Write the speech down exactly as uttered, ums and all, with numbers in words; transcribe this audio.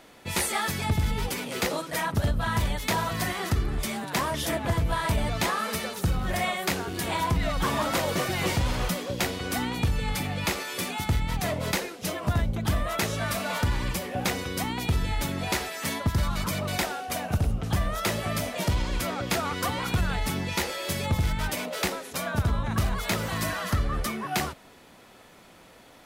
Все-таки утро бывает добрым, даже бывает добрым, yeah.